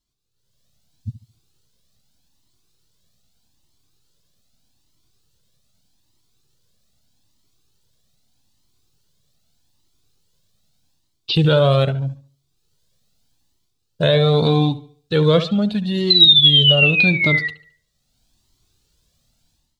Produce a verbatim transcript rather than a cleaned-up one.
Que da hora, mano. É, eu, eu, eu gosto muito de, de Naruto, tanto que